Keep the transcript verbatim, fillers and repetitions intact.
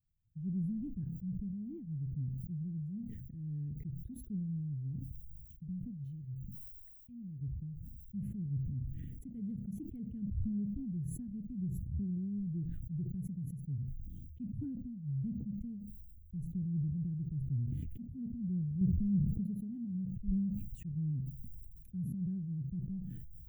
je les invite à interagir avec moi. Et je leur dis euh, que tout ce que l'on m'envoie, ben en fait, j'y réponds. Et numéro trois, il faut répondre. C'est-à-dire que si quelqu'un prend le temps de s'arrêter de scroller ou de, de passer dans ses stories, qu'il prend le temps d'écouter ta story, de regarder ta story, qu'il prend le temps de répondre, que ce soit même en appuyant sur un, un sondage ou en tapant